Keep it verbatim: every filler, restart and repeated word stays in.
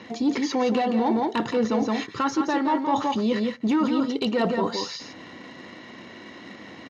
sont également, à présent, principalement Porphyre, diorite et gabbros.